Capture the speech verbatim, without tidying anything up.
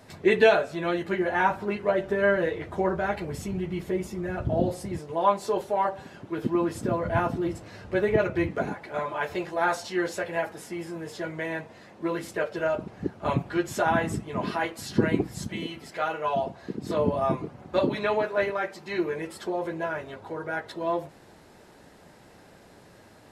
It does. You know, you put your athlete right there at quarterback, and we seem to be facing that all season long so far with really stellar athletes. But they got a big back. Um, I think last year, second half of the season, this young man really stepped it up. Um, good size, you know, height, strength, speed. He's got it all. So, um, but we know what they like to do, and it's twelve and nine. You know, quarterback twelve.